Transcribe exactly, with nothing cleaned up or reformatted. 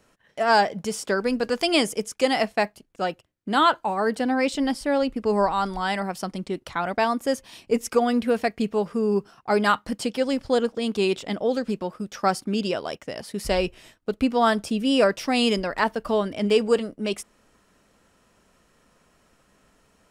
uh, disturbing. But the thing is, it's going to affect, like, not our generation necessarily, people who are online or have something to counterbalance this. It's going to affect people who are not particularly politically engaged and older people who trust media like this, who say, but people on T V are trained and they're ethical and, and they wouldn't make